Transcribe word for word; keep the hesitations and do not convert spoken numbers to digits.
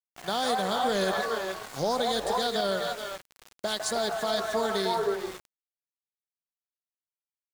nine hundred, holding it together, backside five forty.